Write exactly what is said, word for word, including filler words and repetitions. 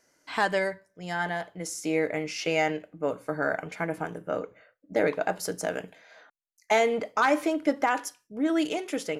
Heather, Liana, Nasir, and Shan vote for her. I'm trying to find the vote. There we go, episode seven. And I think that that's really interesting.